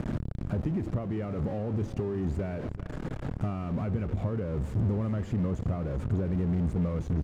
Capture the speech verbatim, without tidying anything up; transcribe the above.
I think it's probably out of all the stories that um, I've been a part of, the one I'm actually most proud of, because I think it means the most, is